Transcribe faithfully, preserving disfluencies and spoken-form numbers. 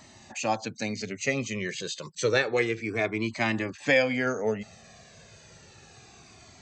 Sorts of things that have changed in your system. So that way, if you have any kind of failure or